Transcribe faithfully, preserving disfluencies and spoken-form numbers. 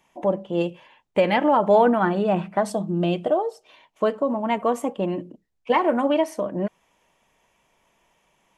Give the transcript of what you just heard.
porque tenerlo a Bono ahí a escasos metros fue como una cosa que, claro, no hubiera, so-